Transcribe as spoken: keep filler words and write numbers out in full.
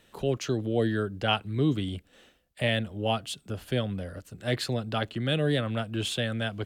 culture warrior dot movie and watch the film there. It's an excellent documentary, and I'm not just saying that